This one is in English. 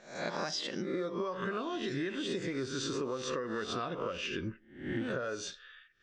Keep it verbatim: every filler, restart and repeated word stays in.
a question. Uh, well, chronology, the interesting thing is this is the one story where it's not a question, because